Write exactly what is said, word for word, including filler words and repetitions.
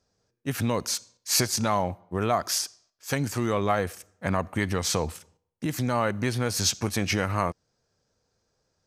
If not, sit down, relax, think through your life and upgrade yourself. If now a business is put into your hands,